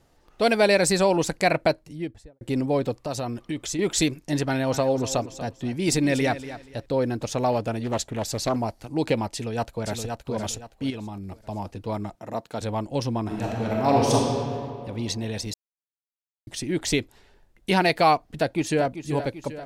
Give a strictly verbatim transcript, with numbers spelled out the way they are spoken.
Toinen välierä siis Oulussa Kärpät, Jyp, sielläkin voitot tasan yksi yksi. Ensimmäinen osa Oulussa päättyi viisi neljä ja toinen tuossa lauantaina Jyväskylässä samat lukemat silloin jatkoerässä. Jatkoerässä Piilman pamautti tuon ratkaisevan osuman jatkoerän alussa ja viisi neljä siis yksi yksi. Ihan eka pitää kysyä, Juha-Pekka